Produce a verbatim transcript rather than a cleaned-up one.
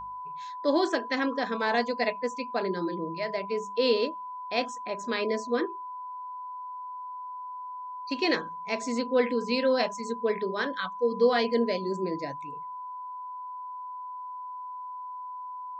तो हो सकता है हम हमारा जो कैरेक्टरिस्टिक पॉलिनोमियल हो गया that is a x x minus one, ठीक है ना, x is equal to zero, x is equal to one, आपको दो आइगन वैल्यूज मिल जाती है।